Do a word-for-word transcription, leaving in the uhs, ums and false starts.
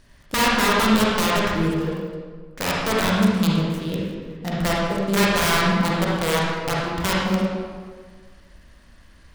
Tap on the product view, drop it on the tendencies, and press the field down on the path of the technique.